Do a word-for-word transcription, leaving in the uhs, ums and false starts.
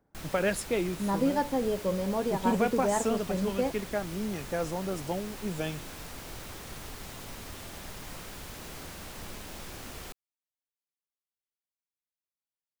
Parece que é isso, nabigatzaileko né? memoria tudo vai passando a partir do momento que ele caminha, que as ondas vão e vêm.